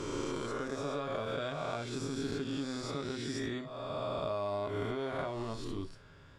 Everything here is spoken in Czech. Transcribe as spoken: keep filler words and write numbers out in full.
Spojili jsme za kafe a ještě jsem si předtím, než jsme došli, a kávu na stůl.